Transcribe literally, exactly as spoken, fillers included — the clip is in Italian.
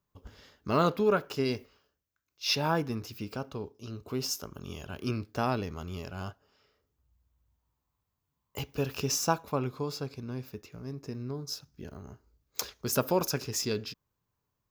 Ma la natura che ci ha identificato in questa maniera, in tale maniera, è perché sa qualcosa che noi effettivamente non sappiamo. Questa forza che si aggi